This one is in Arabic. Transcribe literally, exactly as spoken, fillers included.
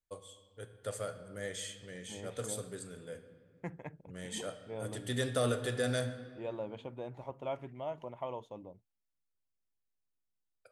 خلاص اتفقنا، ماشي ماشي، ماشي هتخسر يلا. بإذن الله. ماشي، ه- يلا بينا. هتبتدي انت ولا ابتدي انا؟ يلا يا باشا ابدأ انت، حط لاعب في دماغك وانا احاول اوصل له.